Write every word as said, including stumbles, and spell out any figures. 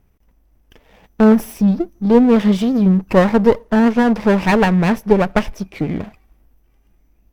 Ainsi, l'énergie d'une corde engendrera la masse de la particule.